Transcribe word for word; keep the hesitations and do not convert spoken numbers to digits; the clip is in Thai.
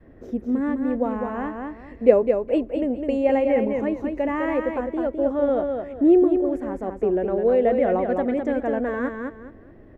คิดมากดีวะเดี๋ยวเดี๋ยวอีกหนึ่งปีอะไรเนี่ยมึงค่อยคิดก็ได้ไปปาร์ตี้กับกูเหอะนี่มึงกูสาสอบติดแล้วนะเว้ยแล้วเดี๋ยวเราก็จะไม่ได้เจอกันแล้วนะ